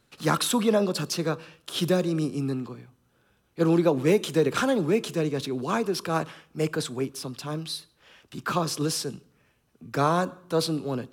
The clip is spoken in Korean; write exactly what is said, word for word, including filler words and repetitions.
약속이라는 것 자체가 기다림이 있는 거예요. 여러분, 우리가 왜 기다려? 하나님 왜 기다리게 하시게? Why does God make us wait sometimes? Because listen, God doesn't want to